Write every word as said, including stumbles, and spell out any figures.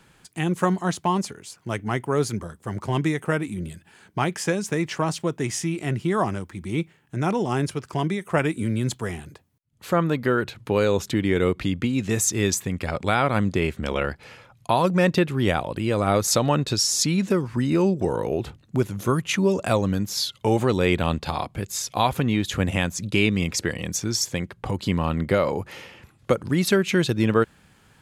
And from our sponsors, like Mike Rosenberg from Columbia Credit Union. Mike says they trust what they see and hear on O P B, and that aligns with Columbia Credit Union's brand. From the Gert Boyle studio at O P B, this is Think Out Loud. I'm Dave Miller. Augmented reality allows someone to see the real world with virtual elements overlaid on top. It's often used to enhance gaming experiences. Think Pokemon Go. But researchers at the University